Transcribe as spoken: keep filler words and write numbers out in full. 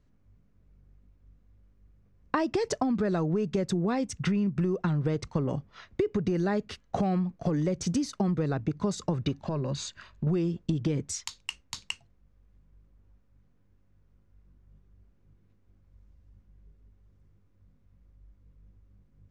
I get umbrella wey get white, green, blue and red color. People dey like come collect this umbrella because of the colors wey e get.